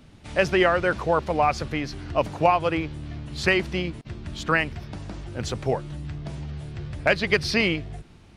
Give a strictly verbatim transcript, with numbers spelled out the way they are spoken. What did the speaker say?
as they are their core philosophies of quality, safety, strength, and support. As you can see,